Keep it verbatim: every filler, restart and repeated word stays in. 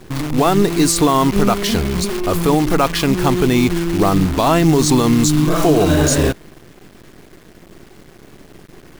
One Islam Productions, a film production company run by Muslims for Muslims.